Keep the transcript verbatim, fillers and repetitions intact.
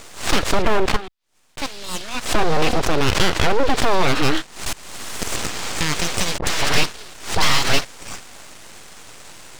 จะโดนทำส่วนในอุจจาระอ่ะแล้วมันจะเจอเหรอคะ